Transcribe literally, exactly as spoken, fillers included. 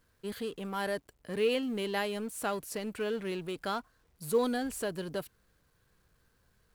تاریخی عمارت rail Nilayam south central railway کا زونل صدر دفتر